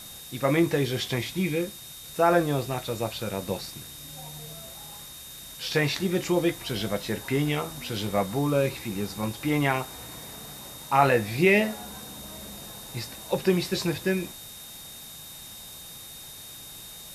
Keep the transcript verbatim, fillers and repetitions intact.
I pamiętaj, że szczęśliwy wcale nie oznacza zawsze radosny. Szczęśliwy człowiek przeżywa cierpienia, przeżywa bóle, chwile zwątpienia, ale wie, jest optymistyczny w tym,